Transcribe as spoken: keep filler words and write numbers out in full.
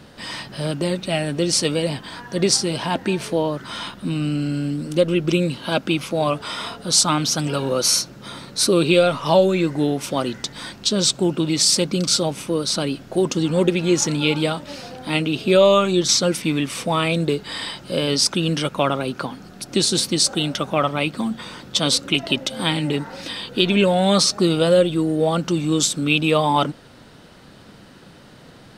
Uh, that uh, that is a very that is uh, happy for um, that will bring happy for uh, Samsung lovers. So here how you go for it, just go to the settings of uh, sorry go to the notification area, and here itself you will find a screen recorder icon. This is the screen recorder icon. Just click it, and it will ask whether you want to use media or